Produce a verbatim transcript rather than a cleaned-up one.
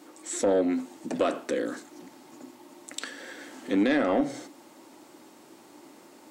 foam butt there. And now